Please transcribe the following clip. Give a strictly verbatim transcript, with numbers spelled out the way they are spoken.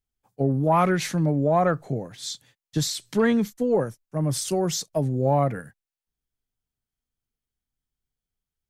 or waters from a watercourse to spring forth from a source of water.